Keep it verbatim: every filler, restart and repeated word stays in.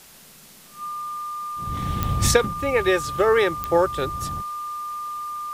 Something that is very important